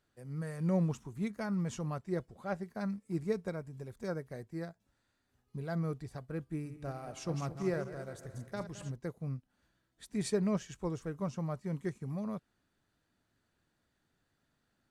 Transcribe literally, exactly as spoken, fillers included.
με νόμους που βγήκαν, με σωματεία που χάθηκαν, ιδιαίτερα την τελευταία δεκαετία. Μιλάμε ότι θα πρέπει τα σωματεία, τα αεραστεχνικά που συμμετέχουν στις ενώσεις ποδοσφαιρικών σωματείων και όχι μόνο,